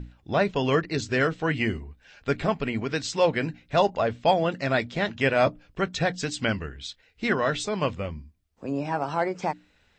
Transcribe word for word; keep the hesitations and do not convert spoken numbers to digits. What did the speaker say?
Life Alert is there for you. The company, with its slogan, "Help, I've fallen and I can't get up," protects its members. Here are some of them. When you have a heart attack,